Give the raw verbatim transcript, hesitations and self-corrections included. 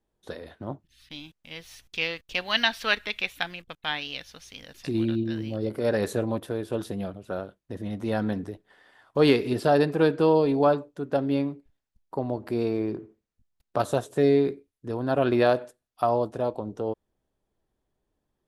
ustedes, ¿no? Sí, es que qué buena suerte que está mi papá ahí, eso sí, de seguro te Sí, no digo. había que agradecer mucho eso al Señor, o sea, definitivamente. Oye, y o sea, dentro de todo, igual tú también como que pasaste de una realidad a otra con todo